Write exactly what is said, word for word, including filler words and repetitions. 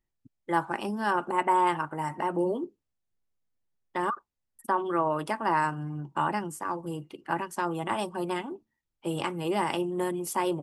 là khoảng ờ, ba ba hoặc là ba bốn đó. Xong rồi chắc là ừm, ở đằng sau thì ở đằng sau giờ nó đang hơi nắng, thì anh nghĩ là em nên xây một